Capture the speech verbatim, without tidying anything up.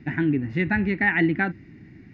gacan gida shaytaankii ka cali ka